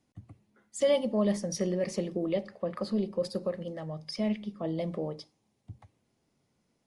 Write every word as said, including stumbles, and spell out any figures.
Sellegipoolest on Selver sel kuul jätkuvalt kasulik ostukorv hinna muutuse järgi kalleim pood.